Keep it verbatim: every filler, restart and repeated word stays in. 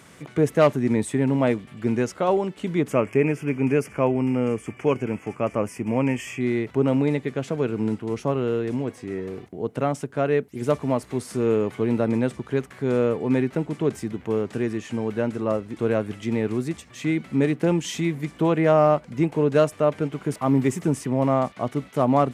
Peste altă dimensiune, nu mai gândesc ca un chibiț al tenisului, gândesc ca un suporter înfocat al Simone și până mâine cred că așa voi rămâne într-o ușoară emoție. O transă care, exact cum a spus Florin Daminescu, cred că o merităm cu toții după treizeci și nouă de ani de la victoria Virginiei Ruzici și merităm și victoria dincolo de asta pentru că am investit în Simona atât amar